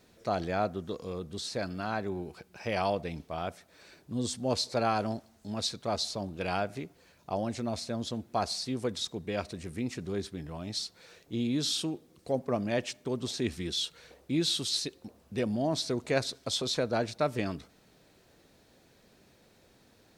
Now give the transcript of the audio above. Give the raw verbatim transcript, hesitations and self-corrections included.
detalhado do, do cenário real da Empave, nos mostraram uma situação grave, onde nós temos um passivo a descoberto de vinte e dois milhões, e isso compromete todo o serviço. Isso se demonstra o que a sociedade está vendo.